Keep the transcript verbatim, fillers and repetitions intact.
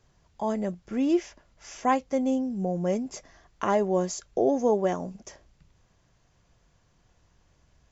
On a brief, frightening moment I was overwhelmed.